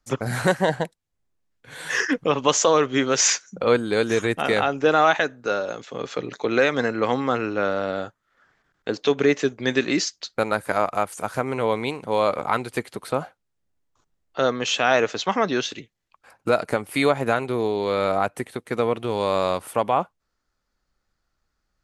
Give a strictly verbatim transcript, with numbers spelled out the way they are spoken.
بصور بيه بس. قول لي قول لي الريت كام؟ عندنا واحد آه، في في الكلية من اللي هم التوب ريتد ميدل ايست. استنى أك- أف- اخمن هو مين. هو عنده تيك توك صح؟ مش عارف اسمه، احمد يسري. لا كان في واحد عنده آه، على التيك توك كده برضو، هو في رابعة.